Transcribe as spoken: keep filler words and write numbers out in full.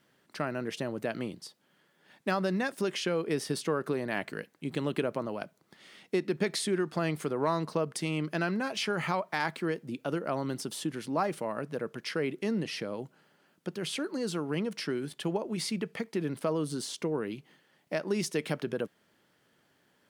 Try and understand what that means. Now, the Netflix show is historically inaccurate. You can look it up on the web. It depicts Suter playing for the wrong club team, and I'm not sure how accurate the other elements of Suter's life are that are portrayed in the show, but there certainly is a ring of truth to what we see depicted in Fellows' story. At least it kept a bit of...